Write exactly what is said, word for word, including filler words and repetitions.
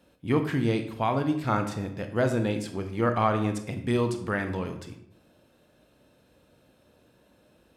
You'll create quality content that resonates with your audience and builds brand loyalty.